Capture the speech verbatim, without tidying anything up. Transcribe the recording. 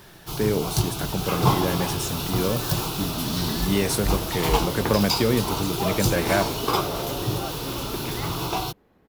o si está comprometida en ese sentido, y, y eso es lo que, lo que prometió, y entonces lo tiene que entregar.